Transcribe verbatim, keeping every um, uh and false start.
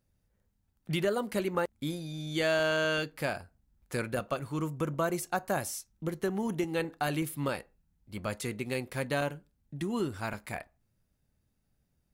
Di dalam kalimah iyyaka terdapat huruf berbaris atas bertemu dengan alif mad, dibaca dengan kadar dua harakat.